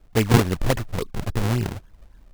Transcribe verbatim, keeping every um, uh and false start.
They boarded a pleasure boat at the New.